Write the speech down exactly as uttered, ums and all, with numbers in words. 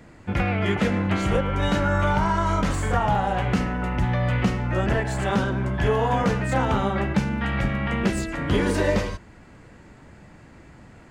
You can slip in around the side the next time you're in town. It's music.